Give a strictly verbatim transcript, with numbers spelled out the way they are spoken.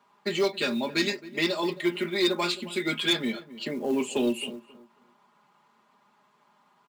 yok yani. Mabel'in beni alıp götürdüğü yere başka kimse götüremiyor. Kim olursa olsun.